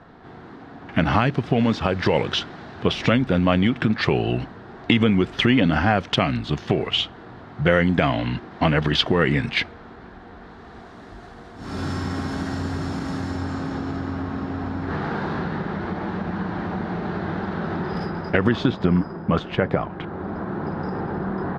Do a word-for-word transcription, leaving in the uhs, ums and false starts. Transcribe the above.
and high-performance hydraulics for strength and minute control, even with three and a half tons of force bearing down on every square inch. Every system must check out.